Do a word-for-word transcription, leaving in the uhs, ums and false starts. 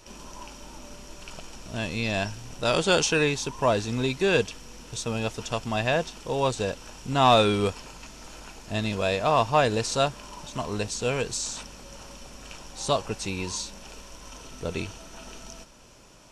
Uh, yeah, that was actually surprisingly good for something off the top of my head. Or was it? No. Anyway, oh hi Lissa. It's not Lissa, it's Socrates. Bloody